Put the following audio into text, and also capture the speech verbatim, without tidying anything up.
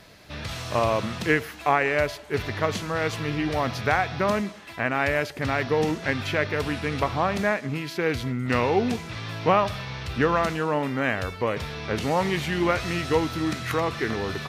Um, if I ask, if the customer asks me he wants that done, and I ask, can I go and check everything behind that, and he says no, well, you're on your own there. But as long as you let me go through the truck and or the